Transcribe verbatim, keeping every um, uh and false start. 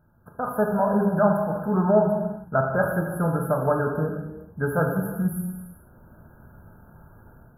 parfaitement évidente pour tout le monde la perfection de sa royauté, de sa justice,